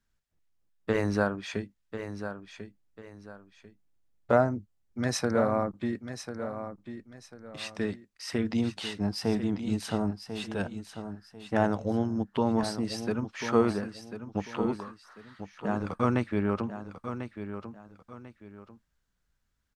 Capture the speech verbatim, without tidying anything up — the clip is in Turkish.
Benzer bir şey. Benzer bir şey. Benzer bir şey. Ben mesela Ben abi mesela ben abi mesela işte abi sevdiğim işte kişinin, sevdiğim sevdiğim kişinin, insanın sevdiğim işte insanın, sevdiğim yani onun insanın mutlu yani olmasını onun isterim. mutlu olmasını Şöyle isterim. Şöyle mutluluk isterim. yani Mutluluk örnek veriyorum. yani örnek veriyorum. Yani örnek veriyorum.